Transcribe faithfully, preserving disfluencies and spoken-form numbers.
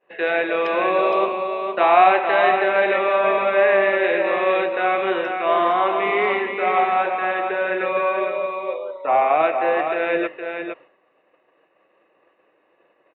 चलो साथ चलो गौतम स्वामी साथ चलो साथ चलो चलो